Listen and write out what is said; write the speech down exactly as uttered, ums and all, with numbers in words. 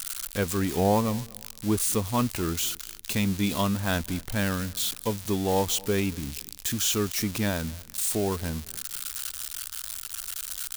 Every autumn, with the hunters, came the unhappy parents of the lost baby to search again for him.